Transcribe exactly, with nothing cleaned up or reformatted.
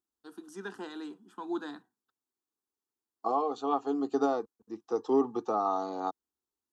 في جزيرة خيالية مش موجودة يعني. اه شبه فيلم كده الديكتاتور بتاع